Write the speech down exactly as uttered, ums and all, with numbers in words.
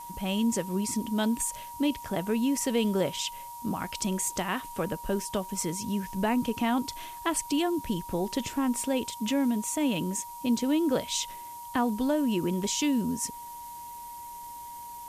Campaigns of recent months made clever use of English. Marketing staff for the post office's youth bank account asked young people to translate German sayings into English. "I'll blow you in the shoes."